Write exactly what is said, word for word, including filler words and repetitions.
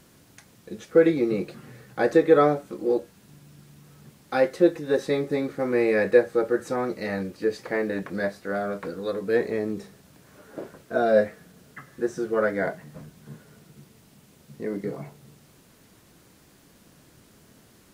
It's pretty unique. I took it off, well, I took the same thing from a uh, Def Leppard song and just kind of messed around with it a little bit, and uh, this is what I got. Here we go.